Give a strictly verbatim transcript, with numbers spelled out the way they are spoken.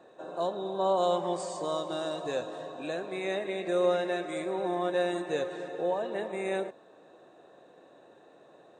الله الصمد لم يلد ولم يولد ولم يكن